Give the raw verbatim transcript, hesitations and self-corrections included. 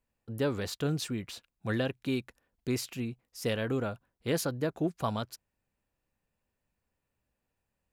सध्या western sweets, म्हणल्यार cake, pastry, serradura हे सध्या खूब फामाद